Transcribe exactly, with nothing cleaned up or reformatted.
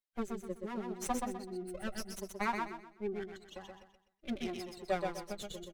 Presence of knowledge sometimes means the absence of value, remarked Jack, in answer to Darrell's question.